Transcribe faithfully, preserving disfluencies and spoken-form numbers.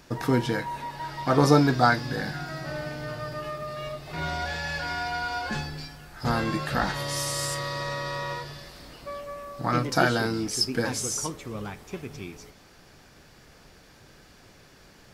the project. What was on the back there? Handicrafts. One of Thailand's best. Agricultural activities.